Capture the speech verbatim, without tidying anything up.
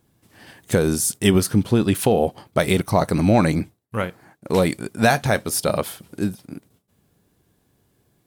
because it was completely full by eight o'clock in the morning. Right. Like that type of stuff. Is,